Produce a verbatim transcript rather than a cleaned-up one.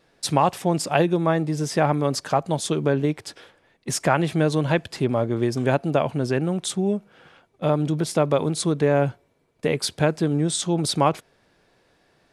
Smartphones allgemein, dieses Jahr haben wir uns gerade noch so überlegt, ist gar nicht mehr so ein Hype-Thema gewesen. Wir hatten da auch eine Sendung zu. Ähm, du bist da bei uns so der, der Experte im Newsroom. Smartphone